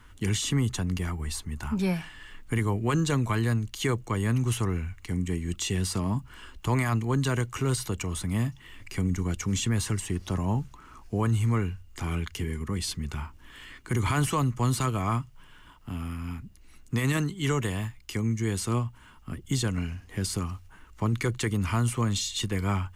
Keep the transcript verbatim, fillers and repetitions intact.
열심히 전개하고 있습니다. 예. 그리고 원전 관련 기업과 연구소를 경주에 유치해서 동해안 원자력 클러스터 조성에 경주가 중심에 설 수 있도록 온 힘을 다할 계획으로 있습니다. 그리고 한수원 본사가 어, 내년 일월에 경주에서 어, 이전을 해서 본격적인 한수원 시대가